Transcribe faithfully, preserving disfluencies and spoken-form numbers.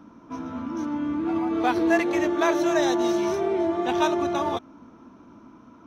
په اختر کې د پلار سوری یادېږي د خلکو ته